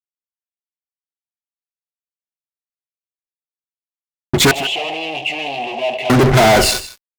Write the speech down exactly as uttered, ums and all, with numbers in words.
Shani's dream did not come to pass.